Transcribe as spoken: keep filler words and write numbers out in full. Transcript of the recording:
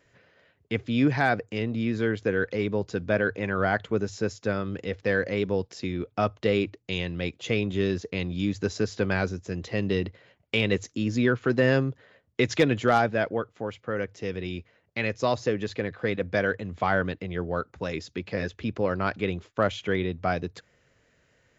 if you have end users that are able to better interact with a system, if they're able to update and make changes and use the system as it's intended, and it's easier for them, it's going to drive that workforce productivity. And it's also just going to create a better environment in your workplace because people are not getting frustrated by the